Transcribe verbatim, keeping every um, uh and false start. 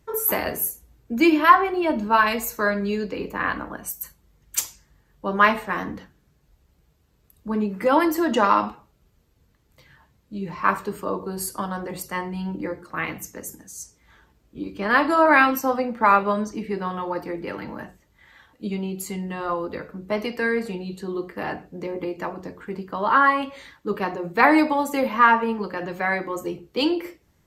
Says, do you have any advice for a new data analyst? Well, my friend, when you go into a job, you have to focus on understanding your client's business. You cannot go around solving problems if you don't know what you're dealing with. You need to know their competitors. You need to look at their data with a critical eye, look at the variables they're having, look at the variables they think